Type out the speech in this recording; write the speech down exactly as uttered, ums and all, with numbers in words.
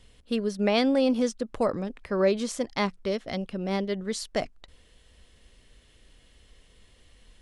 He was manly in his deportment, courageous and active, and commanded respect.